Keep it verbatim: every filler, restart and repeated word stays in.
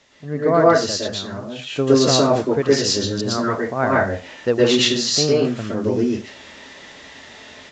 In regard to such knowledge, philosophical criticism does not require that we should abstain from belief.